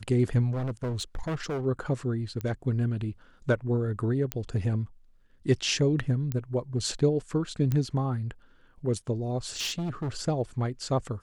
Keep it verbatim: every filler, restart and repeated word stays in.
gave him one of those partial recoveries of equanimity that were agreeable to him. It showed him that what was still first in his mind was the loss she herself might suffer,